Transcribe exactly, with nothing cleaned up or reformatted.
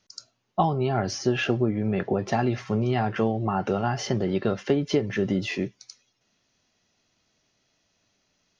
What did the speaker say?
奥尼尔斯是位于美国加利福尼亚州马德拉县的一个非建制地区。